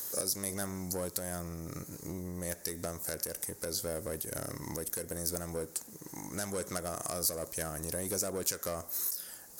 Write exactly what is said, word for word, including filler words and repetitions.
az még nem volt olyan mértékben feltérképezve, vagy, vagy körbenézve nem volt, nem volt meg az alapja annyira. Igazából csak a